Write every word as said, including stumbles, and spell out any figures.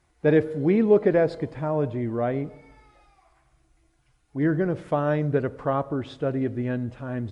that if we look at eschatology right, we are going to find that a proper study of the end times